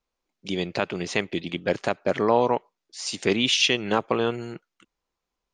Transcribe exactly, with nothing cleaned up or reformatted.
Diventato un esempio di libertà per loro, si ferisce Napoleon